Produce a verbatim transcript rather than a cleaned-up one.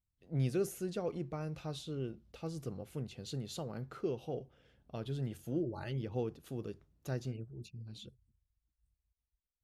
你这个私教一般他是他是怎么付你钱？是你上完课后啊、就是你服务完以后付的，再进行付清还是？